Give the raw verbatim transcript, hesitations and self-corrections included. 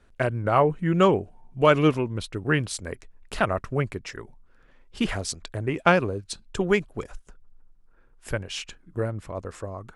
And now you know why little Mister Greensnake cannot wink at you. He hasn't any eyelids to wink with," finished Grandfather Frog.